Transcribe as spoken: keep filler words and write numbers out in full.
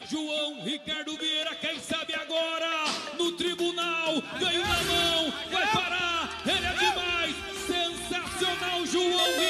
João Ricardo Vieira, quem sabe agora, no tribunal, ganhou na mão, vai parar, ele é demais, sensacional, João Ricardo.